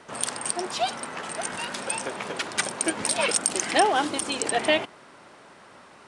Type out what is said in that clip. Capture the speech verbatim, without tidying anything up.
No, I'm busy. The heck?